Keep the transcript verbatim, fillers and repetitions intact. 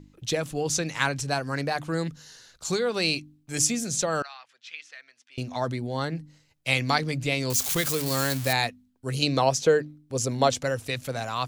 Jeff Wilson added to that running back room. Clearly, the season started off with Chase Edmonds being R B one, and Mike McDaniels quickly learned that Raheem Mostert was a much better fit for that